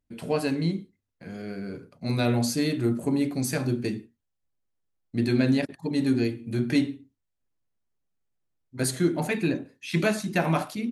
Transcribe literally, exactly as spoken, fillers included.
trois amis, euh, on a lancé le premier concert de paix, mais de manière premier degré, de paix. Parce que, en fait, la- je sais pas si tu as remarqué,